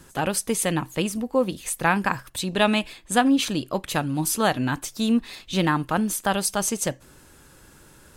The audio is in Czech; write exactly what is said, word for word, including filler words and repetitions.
Starosty se na facebookových stránkách v Příbrami zamýšlí občan Mosler nad tím, že nám pan starosta sice